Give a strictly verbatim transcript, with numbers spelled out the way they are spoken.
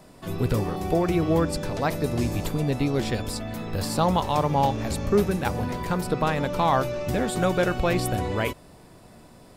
With over forty awards collectively between the dealerships, the Selma Auto Mall has proven that when it comes to buying a car, there's no better place than right